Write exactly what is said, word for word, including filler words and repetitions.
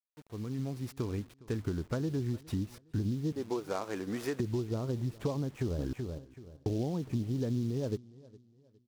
D'autres monuments historiques, tels que le Palais de Justice, le Musée des Beaux-Arts et le Musée des Beaux-Arts et d'Histoire naturelle. Rouen est une ville animée avec